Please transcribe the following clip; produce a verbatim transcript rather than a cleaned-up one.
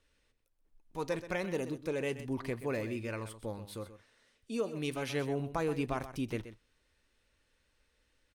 poter prendere tutte le Red Bull che volevi, che era lo sponsor. Io mi facevo un paio di partite